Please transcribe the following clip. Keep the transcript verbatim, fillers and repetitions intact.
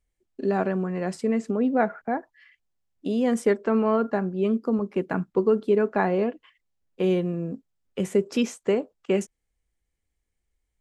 la remuneración es muy baja y en cierto modo también como que tampoco quiero caer en ese chiste que es